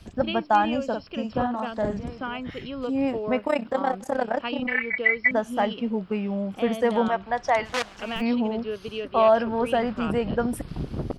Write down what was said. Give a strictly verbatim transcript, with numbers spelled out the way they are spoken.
मतलब बता नहीं सकती क्या नॉस्टैल्जिया कि मेरे को एकदम ऐसा लगा कि दस साल की हो गई हूँ, फिर से वो मैं अपना चाइल्डहुड जी रही हूँ और वो सारी चीजें एकदम से